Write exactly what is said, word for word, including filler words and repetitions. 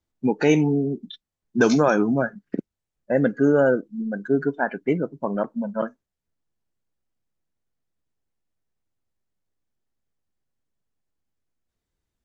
một cái, đúng rồi, đúng rồi. Đấy, mình cứ mình cứ cứ pha trực tiếp vào cái phần đó của mình thôi.